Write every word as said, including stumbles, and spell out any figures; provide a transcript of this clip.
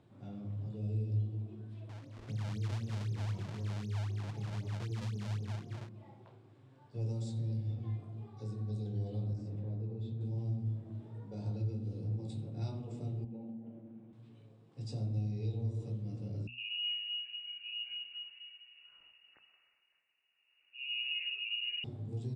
یادداشت از این بزرگواران استفاده باشیم. ما بهره بداره. ما چون امر فرمودن چند دقیقه رو خدمت از وجود